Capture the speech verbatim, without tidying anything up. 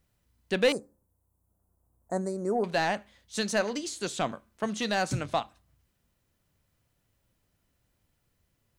debate. And they knew of that since at least the summer from two thousand five.